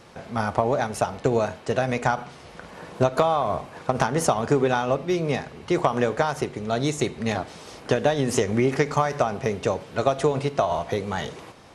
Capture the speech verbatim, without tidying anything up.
มา power amp สามตัวจะได้ไหมครับแล้วก็คำถามที่สองคือเวลารถวิ่งเนี่ยที่ความเร็วเก้าสิบถึงหนึ่งร้อยยี่สิบเนี่ยจะได้ยินเสียงวีดค่อยๆตอนเพลงจบแล้วก็ช่วงที่ต่อเพลงใหม่